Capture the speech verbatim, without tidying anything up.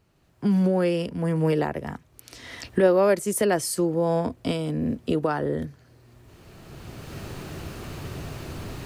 muy, muy, muy larga. Luego a ver si se las subo en igual